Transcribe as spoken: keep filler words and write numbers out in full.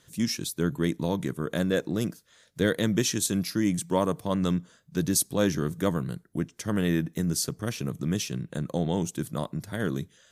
Confucius, their great lawgiver, and at length their ambitious intrigues brought upon them the displeasure of government, which terminated in the suppression of the mission, and almost, if not entirely,